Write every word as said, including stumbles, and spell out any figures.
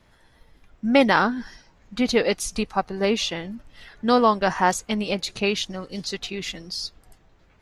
Minna, due to its depopulation, no longer has any educational institutions.